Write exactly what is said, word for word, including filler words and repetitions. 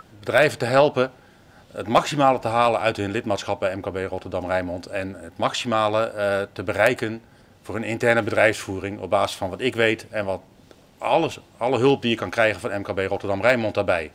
bedrijven te helpen het maximale te halen uit hun lidmaatschap bij M K B Rotterdam-Rijnmond en het maximale uh, te bereiken voor hun interne bedrijfsvoering op basis van wat ik weet en wat alles, alle hulp die je kan krijgen van M K B Rotterdam-Rijnmond daarbij.